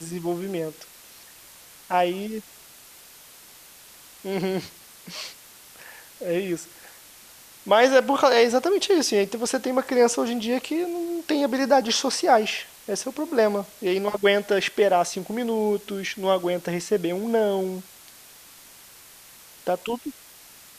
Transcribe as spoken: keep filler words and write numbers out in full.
desenvolvimento. Aí... Uhum. É isso. Mas é, por, é exatamente isso. E aí você tem uma criança hoje em dia que não tem habilidades sociais. Esse é o problema. E aí não aguenta esperar cinco minutos, não aguenta receber um não. Tá tudo.